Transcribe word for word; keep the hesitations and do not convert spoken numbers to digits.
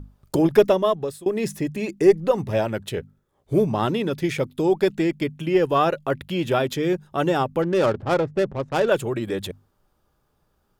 કોલકાતામાં બસોની સ્થિતિ એકદમ ભયાનક છે! હું માની નથી શકતો કે તે કેટલીય વાર અટકી જાય છે અને આપણને અડધા રસ્તે ફસાયેલા છોડી દે છે.